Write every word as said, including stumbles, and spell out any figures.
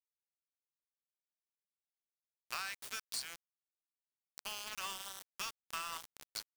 like the dew on the mountain.